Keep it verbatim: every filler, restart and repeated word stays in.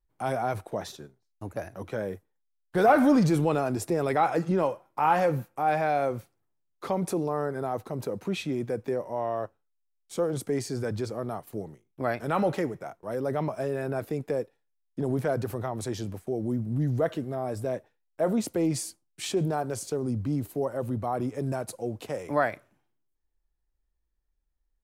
I, I have questions. Okay. Okay. Because I really just want to understand. Like I, you know, I have I have come to learn and I've come to appreciate that there are certain spaces that just are not for me. Right. And I'm okay with that. Right. Like I'm, and I think that, you know, we've had different conversations before. We we recognize that every space should not necessarily be for everybody, and that's okay. Right.